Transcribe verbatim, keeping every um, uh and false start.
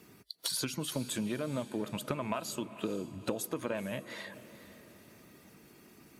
всъщност функционира на повърхността на Марс от доста време.